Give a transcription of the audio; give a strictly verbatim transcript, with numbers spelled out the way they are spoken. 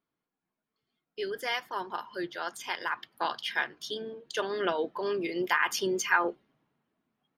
表姐放學去左赤鱲角翔天中路公園打韆鞦